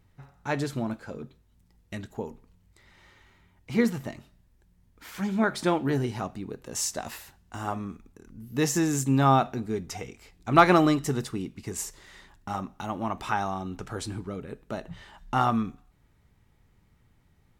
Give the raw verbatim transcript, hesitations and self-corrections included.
I just want a code, end quote. Here's the thing. Frameworks don't really help you with this stuff. Um, this is not a good take. I'm not going to link to the tweet because um, I don't want to pile on the person who wrote it, but um,